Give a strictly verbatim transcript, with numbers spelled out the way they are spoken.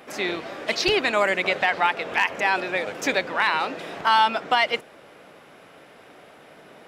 to achieve in order to get that rocket back down to the, to the ground. Um, but it's